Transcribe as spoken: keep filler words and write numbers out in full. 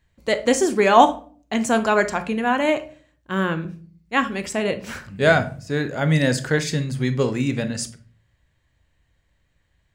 th- this is real. And so I'm glad we're talking about it. Um, yeah, I'm excited. Yeah. So, I mean, as Christians, we believe in a sp-